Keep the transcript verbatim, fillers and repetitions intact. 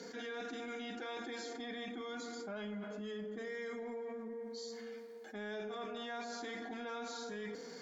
et in unitate Spiritus Sancti Deus, per omnia saecula saecula.